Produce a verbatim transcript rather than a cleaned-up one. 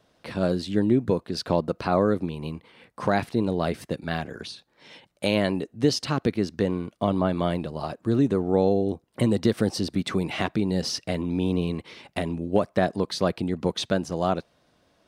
because your new book is called The Power of Meaning, Crafting a Life That Matters. And this topic has been on my mind a lot, really the role and the differences between happiness and meaning and what that looks like in your book spends a lot of